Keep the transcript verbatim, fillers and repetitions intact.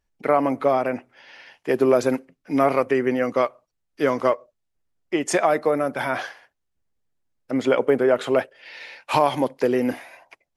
draaman kaaren, tietynlaisen narratiivin, jonka, jonka itse aikoinaan tähän tämmöiselle opintojaksolle hahmottelin.